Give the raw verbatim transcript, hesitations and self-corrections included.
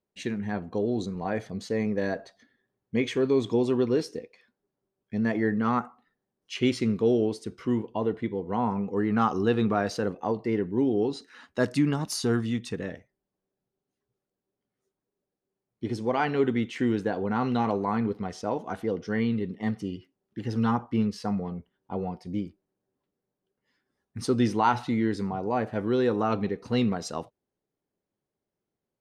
shouldn't have goals in life. I'm saying that make sure those goals are realistic and that you're not chasing goals to prove other people wrong, or you're not living by a set of outdated rules that do not serve you today. Because what I know to be true is that when I'm not aligned with myself, I feel drained and empty because I'm not being someone I want to be. And so these last few years of my life have really allowed me to claim myself.